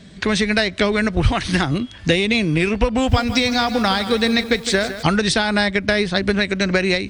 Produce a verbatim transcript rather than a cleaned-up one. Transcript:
එකමසිකට එක්කව ගන්න පුළුවන් නම් දෙයනේ නිර්පභූ පන්තියෙන් ආපු නායකයෝ දෙන්නෙක් වෙච්ච අනුර දිසානායකටයි සයිපන් එකටට බැරියයි